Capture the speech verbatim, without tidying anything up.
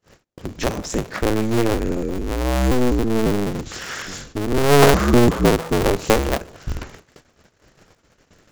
jobs and career. Okay lah.